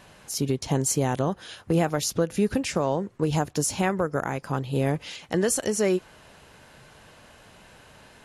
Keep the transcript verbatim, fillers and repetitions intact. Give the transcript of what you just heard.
So you do ten Seattle. We have our split view control. We have this hamburger icon here. And this is a